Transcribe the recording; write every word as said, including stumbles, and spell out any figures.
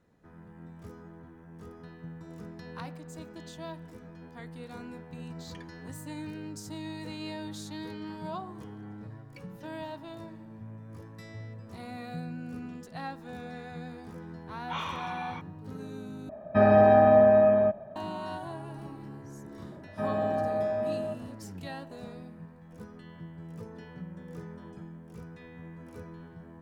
I could take the truck, park it on the beach, listen to the ocean roll forever and ever. I've got blue eyes holding me together.